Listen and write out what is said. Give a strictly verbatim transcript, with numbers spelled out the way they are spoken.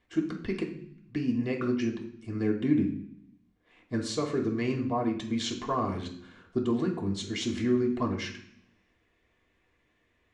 Should the picket be negligent in their duty and suffer the main body to be surprised, the delinquents are severely punished.